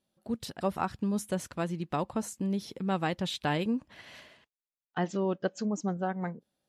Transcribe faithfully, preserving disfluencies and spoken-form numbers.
gut darauf achten muss, dass quasi die Baukosten nicht immer weiter steigen? Also dazu muss man sagen, man